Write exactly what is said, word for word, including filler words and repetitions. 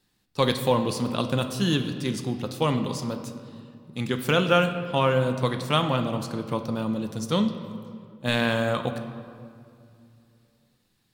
tagit form då som ett alternativ till skolplattformen då, som ett, en grupp föräldrar har tagit fram, och en av dem ska vi prata med om en liten stund. Eh, och